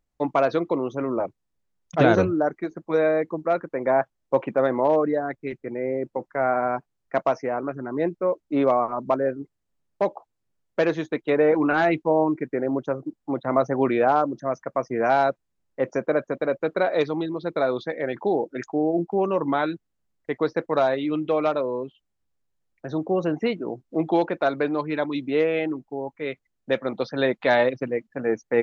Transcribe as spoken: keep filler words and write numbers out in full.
comparación con un celular. Hay un Claro, celular que usted puede comprar que tenga poquita memoria, que tiene poca capacidad de almacenamiento y va a valer poco. Pero si usted quiere un iPhone que tiene mucha, mucha más seguridad, mucha más capacidad, etcétera, etcétera, etcétera, eso mismo se traduce en el cubo. El cubo, un cubo normal que cueste por ahí un dólar o dos, es un cubo sencillo, un cubo que tal vez no gira muy bien, un cubo que de pronto se le cae, se le, se le despega